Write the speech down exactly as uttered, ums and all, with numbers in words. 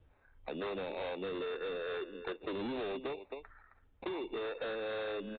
almeno eh, nel, eh, intenzione di voto, che eh,